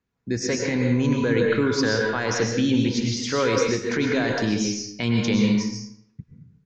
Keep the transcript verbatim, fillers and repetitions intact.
The second Minbari cruiser fires a beam which destroys the Trigati's engines.